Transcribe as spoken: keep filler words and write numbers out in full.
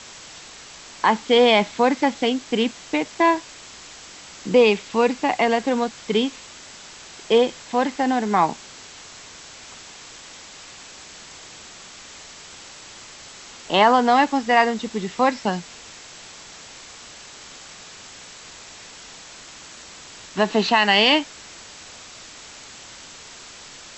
A C é força centrípeta. D, força eletromotriz. E, força normal. Ela não é considerada um tipo de força? Vai fechar na E?